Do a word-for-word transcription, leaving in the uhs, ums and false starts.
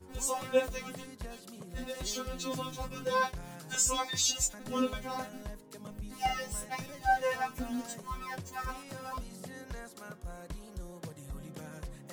The song that they did, and they should have chosen on top of that. The song is just one of a kind. Yes, everybody have to lose one on top.